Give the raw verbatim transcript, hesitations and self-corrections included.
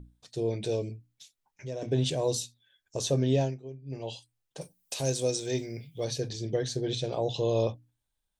So, und ähm, ja, dann bin ich aus, aus familiären Gründen und auch teilweise wegen, weiß ja, diesen Brexit bin ich dann auch äh,